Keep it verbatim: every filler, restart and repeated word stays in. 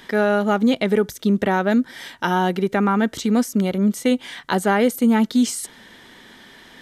k hlavně evropským právem, kdy tam máme přímo směrnici a zájezd je nějaký